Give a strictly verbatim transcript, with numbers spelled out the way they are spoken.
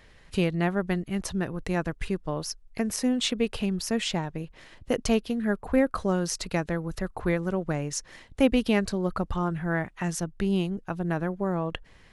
He had never been intimate with the other pupils, and soon she became so shabby that, taking her queer clothes together with her queer little ways, they began to look upon her as a being of another world.